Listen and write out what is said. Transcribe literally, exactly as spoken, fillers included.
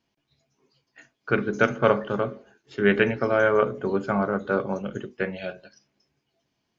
Кыргыттар хорохторо, Света Николаева тугу саҥарарда ону үтүктэн иһэллэр